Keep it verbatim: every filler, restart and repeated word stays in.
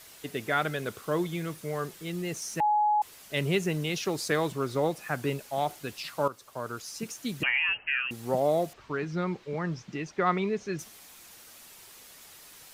They got him in the pro uniform in this set, and his initial sales results have been off the charts, Carter. sixty raw prism orange disco. I mean, this is